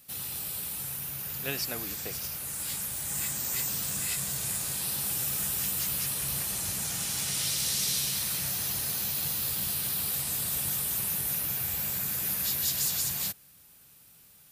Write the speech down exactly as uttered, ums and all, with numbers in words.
Let us know what you think.